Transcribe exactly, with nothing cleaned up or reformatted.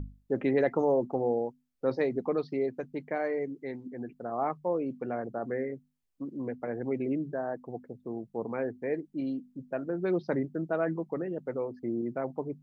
Yo quisiera como, como, no sé, yo conocí a esta chica en, en, en el trabajo y pues la verdad me, me parece muy linda, como que su forma de ser y, y tal vez me gustaría intentar algo con ella, pero sí da un poquito